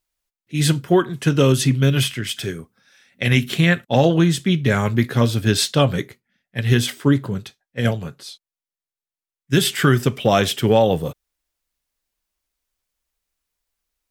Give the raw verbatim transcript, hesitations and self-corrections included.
He's important to those he ministers to, and he can't always be down because of his stomach and his frequent ailments. This truth applies to all of us.